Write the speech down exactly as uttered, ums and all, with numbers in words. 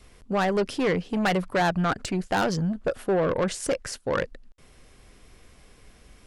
Why, look here, he might have grabbed not two thousand, but four or six for it.